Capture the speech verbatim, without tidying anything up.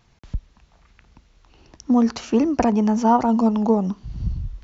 мультфильм про динозавра гон гон